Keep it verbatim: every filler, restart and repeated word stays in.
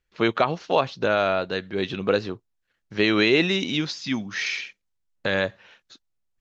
Foi o carro forte da, da B Y D no Brasil. Veio ele e o Seals. É.